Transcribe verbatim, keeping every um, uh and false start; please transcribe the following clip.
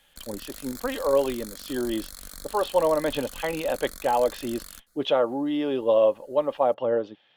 twenty sixteen, pretty early in the series. The first one I want to mention is Tiny Epic Galaxies, which I really love. One to five players.